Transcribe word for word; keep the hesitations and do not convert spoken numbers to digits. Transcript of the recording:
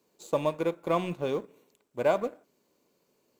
સમગ્ર ક્રમ થયો. બરાબર.